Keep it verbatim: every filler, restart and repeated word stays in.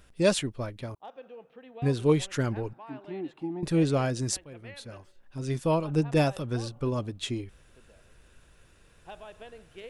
Yes, replied Calhoun, and his voice trembled, and tears came into his eyes in spite of himself, as he thought of the death of his beloved chief. Have I been engaged?